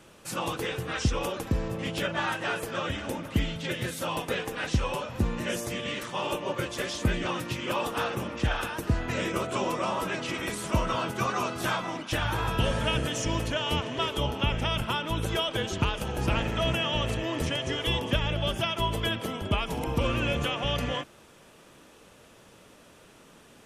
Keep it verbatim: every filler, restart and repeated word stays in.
صادق نشد پیک بعد از لای اون پیکه ثابت نشد استیلی خوابو به چشم یانکیا حروم کرد این و دوران کریس رونالدو رو تموم کرد قدرت شوت احمد و قطر هنوز یادش هست سردار آزمون چجوری دروازه رو به توپ بست کل جهان